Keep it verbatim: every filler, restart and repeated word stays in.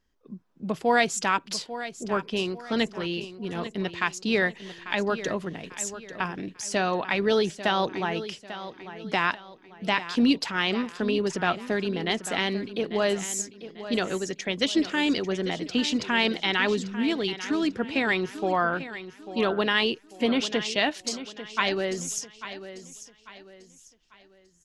Before I stopped, Before I stopped working clinically, working, you know, in the past year, the past I worked year, overnights. I worked um, overnight. So I really so felt I like really felt that that commute time for me was about thirty minutes, and it was, you know, it was a transition time, it was a meditation time, and I was really, truly preparing for, you know, when I finished a shift, I was, I was, I was.